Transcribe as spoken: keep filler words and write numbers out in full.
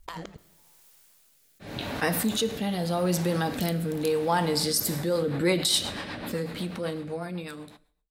My future plan has always been my plan from day one, is just to build a bridge for the people in Borneo.